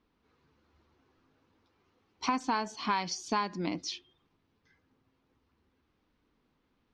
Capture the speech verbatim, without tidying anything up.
پس از هشتصد متر